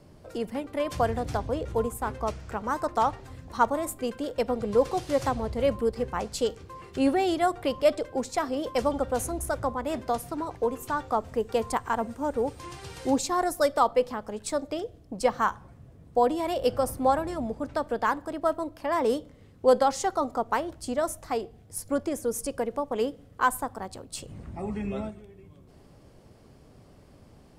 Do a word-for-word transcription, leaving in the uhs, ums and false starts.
Event रे परिणत होई ओडिशा कप क्रमागत भाव में स्थिति एवं लोकप्रियता मध्य वृद्धि पाई। यूएई रो क्रिकेट उत्साही एवं प्रशंसक माने दशम ओडिशा कप क्रिकेट आरंभ उत्साहर सहित अपेक्षा करिसेंती, जहा पड़ियारे एक स्मरणीय मुहूर्त प्रदान करिबो एवं खेलाड़ी और दर्शकों पई चिरस्थायी स्मृति सृष्टि करिबो बोली आशा करा जाउछि।